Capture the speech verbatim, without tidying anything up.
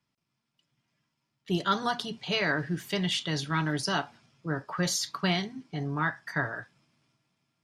The unlucky pair who finished as runners-up were Chris Quinn and Mark Kerr.